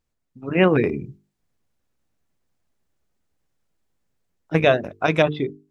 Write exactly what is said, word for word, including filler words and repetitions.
Really? I got I got you.